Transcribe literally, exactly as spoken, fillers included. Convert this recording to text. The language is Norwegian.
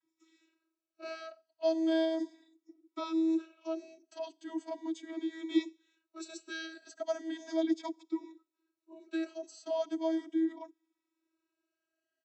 Den, den, han talte jo femogtjuende juni, og jeg synes det, det skal bare minne veldig kjapt om, om det han sa, det var jo du,